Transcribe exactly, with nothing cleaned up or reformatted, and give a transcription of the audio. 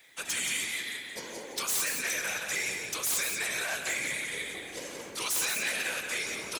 Docenera, docenera, docenera,